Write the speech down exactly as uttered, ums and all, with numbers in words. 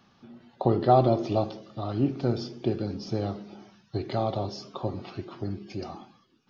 Colgadas las raíces deben ser regadas con frecuencia.